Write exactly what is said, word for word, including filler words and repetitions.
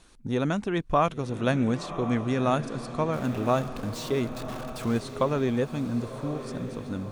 The elementary particles of language will be realized as color and light and shade through his scholarly living in the full sense of them.